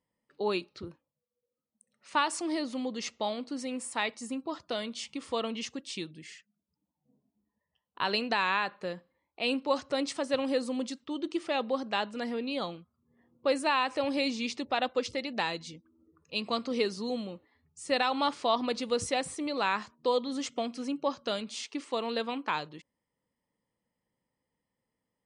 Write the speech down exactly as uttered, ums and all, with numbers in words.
oito. Faça um resumo dos pontos e insights importantes que foram discutidos. Além da ata, é importante fazer um resumo de tudo que foi abordado na reunião, pois a ata é um registro para a posteridade, enquanto o resumo será uma forma de você assimilar todos os pontos importantes que foram levantados.